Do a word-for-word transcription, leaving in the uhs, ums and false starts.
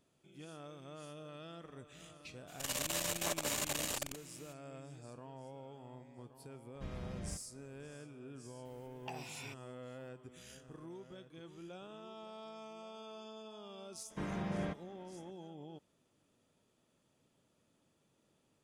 گر که علیز به زهرا متوسل باشد رو به قبله است.